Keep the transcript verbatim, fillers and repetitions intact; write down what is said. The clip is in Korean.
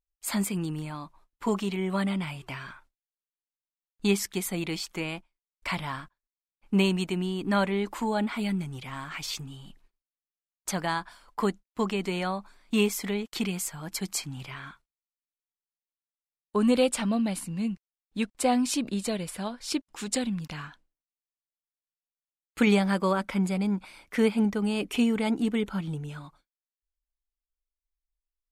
선생님이여 보기를 원하나이다. 예수께서 이르시되 가라, 내 믿음이 너를 구원하였느니라 하시니 저가 곧 보게 되어 예수를 길에서 좇으니라. 오늘의 잠언 말씀은 육 장 십이 절에서 십구 절입니다. 불량하고 악한 자는 그 행동에 괴유란 입을 벌리며